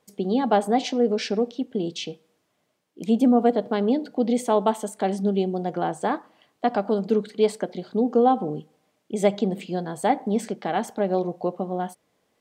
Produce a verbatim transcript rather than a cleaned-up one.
спине обозначила его широкие плечи. Видимо, в этот момент кудри с лба соскользнули ему на глаза, так как он вдруг резко тряхнул головой и, закинув ее назад, несколько раз провел рукой по волосам.